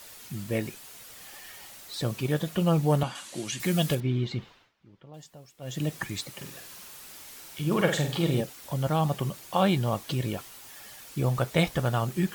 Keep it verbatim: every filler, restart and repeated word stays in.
veli. Se on kirjoitettu noin vuonna kuusikymmentäviisi juutalaistaustaisille kristityille. Juudeksen kirje on Raamatun ainoa kirja, jonka tehtävänä on